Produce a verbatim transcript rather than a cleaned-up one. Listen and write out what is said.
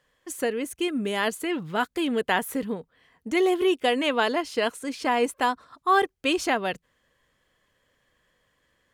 Service کے معیار سے واقعی متاثر ہوں۔ ڈیلیوری کرنے والا شخص شائستہ اور پیشہ ور تھا۔